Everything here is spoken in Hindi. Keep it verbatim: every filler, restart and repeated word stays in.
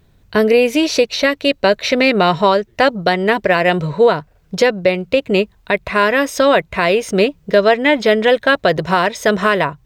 अंग्रेज़ी शिक्षा के पक्ष में माहौल तब बनना प्रारंभ हुआ, जब बेंटिक ने अठारह सौ अट्ठाईस में गवर्नर जनरल का पदभार संभाला।